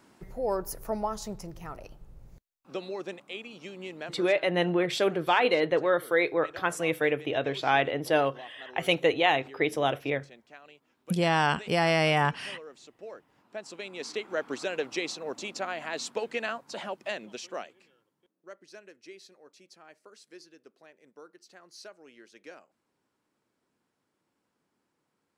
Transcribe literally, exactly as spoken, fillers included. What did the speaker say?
Reports from Washington County. The more than eighty union members to it, and then we're so divided that we're afraid, we're constantly afraid of the other side. And so I think that, yeah, it creates a lot of fear. Yeah, yeah, yeah, yeah. Pennsylvania State Representative Jason Ortitay has spoken out to help end the strike. Representative Jason Ortitay first visited the plant in Burgettstown several years ago.